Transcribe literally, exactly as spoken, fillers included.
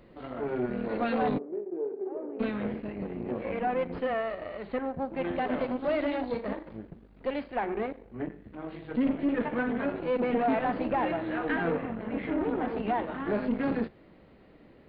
Era veig ser algú que canta en cueres, que l'estrangre. Qui l'estrangre? La cigala. La cigala. La cigala.